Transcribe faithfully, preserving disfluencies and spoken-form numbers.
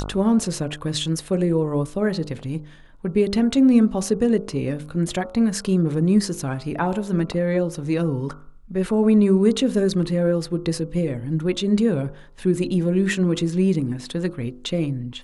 to answer such questions fully or authoritatively would be attempting the impossibility of constructing a scheme of a new society out of the materials of the old, before we knew which of those materials would disappear and which endure through the evolution which is leading us to the great change.